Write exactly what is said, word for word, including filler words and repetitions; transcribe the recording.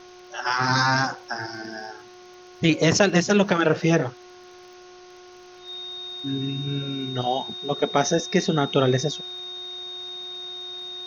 Ah, ah. Sí, eso, eso es lo que me refiero. Mm, No, lo que pasa es que su naturaleza es